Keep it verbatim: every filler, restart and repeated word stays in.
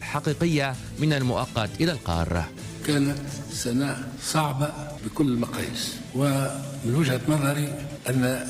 حقيقية من المؤقت إلى القارة. كانت سنة صعبة بكل المقاييس، ومن وجهة نظري أن